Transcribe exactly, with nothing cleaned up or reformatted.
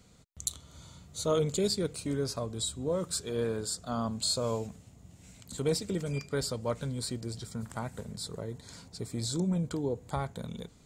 So in case you're curious how this works is, um, so so basically when you press a button you see these different patterns, right? So if you zoom into a pattern, let,